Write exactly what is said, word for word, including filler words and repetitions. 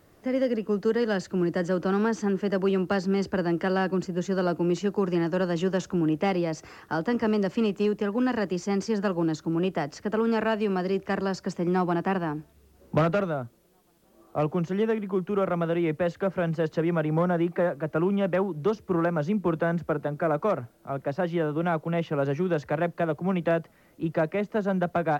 El Ministeri d'Agricultura i les comunitats autònomes s'han fet avui un pas més per tancar la constitució de la Comissió Coordinadora d'Ajudes Comunitàries. El tancament definitiu té algunes reticències d'algunes comunitats. Catalunya Ràdio, Madrid, Carles Castellnou, bona tarda. Bona tarda. El conseller d'Agricultura, Ramaderia i Pesca, Francesc Xavier Marimón, ha dit que Catalunya veu dos problemes importants per tancar l'acord. El que s'hagi de donar a conèixer les ajudes que rep cada comunitat i que aquestes han de pagar